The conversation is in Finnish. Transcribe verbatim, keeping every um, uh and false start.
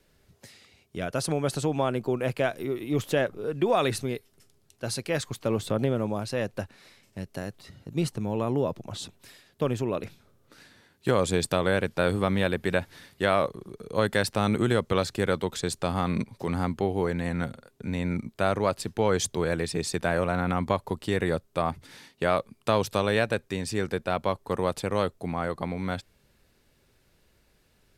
Ja tässä mun mielestä summaa niin kuin ehkä just se dualismi tässä keskustelussa on nimenomaan se, että, että, että, että mistä me ollaan luopumassa. Toni, sulla oli. Joo, siis tämä oli erittäin hyvä mielipide. Ja oikeastaan ylioppilaskirjoituksistahan, kun hän puhui, niin, niin tämä ruotsi poistui, eli siis sitä ei ole enää pakko kirjoittaa. Ja taustalla jätettiin silti tämä pakko ruotsi roikkumaan, joka mun mielestä